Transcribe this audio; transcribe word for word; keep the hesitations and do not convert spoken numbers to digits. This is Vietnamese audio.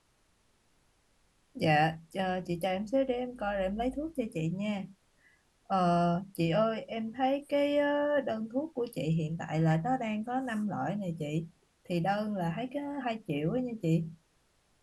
Dạ, chờ chị chờ em xíu để em coi rồi em lấy thuốc cho chị nha. Ờ, chị ơi, em thấy cái ờ, đơn thuốc của chị hiện tại là nó đang có năm loại này chị. Thì đơn là thấy cái hai triệu ấy nha chị.